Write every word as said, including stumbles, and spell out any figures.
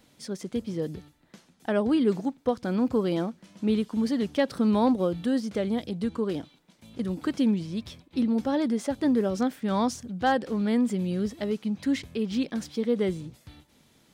sur cet épisode. Alors oui, le groupe porte un nom coréen, mais il est composé de quatre membres, deux italiens et deux coréens. Et donc côté musique, ils m'ont parlé de certaines de leurs influences, Bad Omens et Muse, avec une touche edgy inspirée d'Asie.